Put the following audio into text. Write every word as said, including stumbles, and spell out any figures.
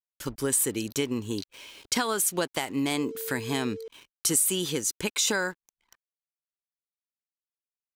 publicity, didn't he? Tell us what that meant for him to see his picture